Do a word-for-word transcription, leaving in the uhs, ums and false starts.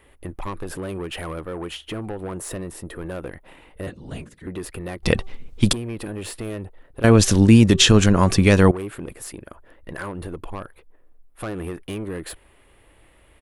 in pompous language, however, which jumbled one sentence into another, and at length grew disconnected. He gave me to understand that I was to lead the children altogether away from the casino and out into the park. Finally, his anger exploded.